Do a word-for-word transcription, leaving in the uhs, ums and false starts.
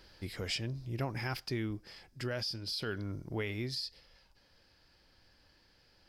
cushion. You don't have to dress in certain ways.